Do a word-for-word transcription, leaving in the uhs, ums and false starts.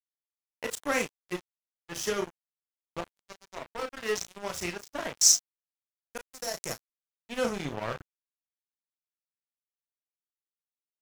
It's great. It, the show, whatever it is you want to see, that's nice. Go to that guy. You know who you are.